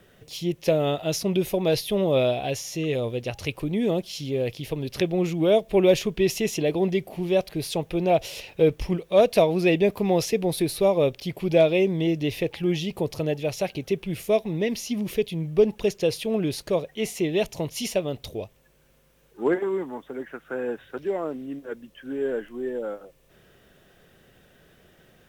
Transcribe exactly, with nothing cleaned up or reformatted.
qui est un, un centre de formation euh, assez, on va dire, très connu, hein, qui, euh, qui forme de très bons joueurs. Pour le H O P C, c'est la grande découverte que ce championnat euh, poule haute. Alors vous avez bien commencé, bon ce soir, euh, petit coup d'arrêt, mais défaite logique contre un adversaire qui était plus fort, même si vous faites une bonne prestation, le score est sévère, trente-six à vingt-trois. Oui, oui, bon, on savait que ça serait, ça serait dur, hein. Nîmes est habitué à jouer... Euh...